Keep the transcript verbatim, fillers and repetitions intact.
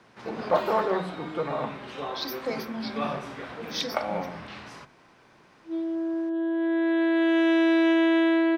Wszystko jest możliwe. Wszystko.